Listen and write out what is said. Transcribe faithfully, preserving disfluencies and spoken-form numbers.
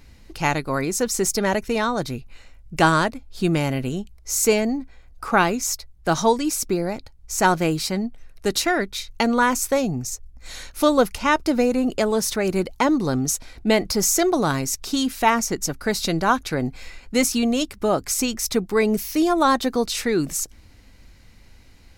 Categories of systematic theology: God, humanity, sin, Christ, the Holy Spirit, salvation, the church, and last things. Full of captivating illustrated emblems meant to symbolize key facets of Christian doctrine, this unique book seeks to bring theological truths